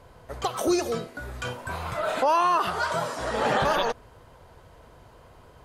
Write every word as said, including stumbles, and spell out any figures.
大恢宏。啊！